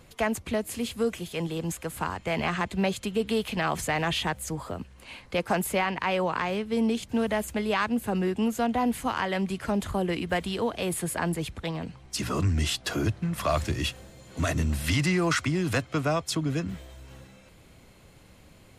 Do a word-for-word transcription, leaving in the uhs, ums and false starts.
Ganz plötzlich wirklich in Lebensgefahr, denn er hat mächtige Gegner auf seiner Schatzsuche. Der Konzern I O I will nicht nur das Milliardenvermögen, sondern vor allem die Kontrolle über die Oasis an sich bringen. Sie würden mich töten, fragte ich, um einen Videospielwettbewerb zu gewinnen?